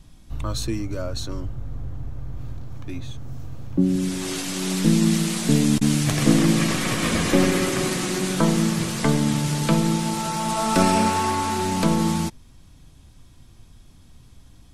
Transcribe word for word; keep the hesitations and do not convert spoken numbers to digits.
I'll see you guys soon. Peace.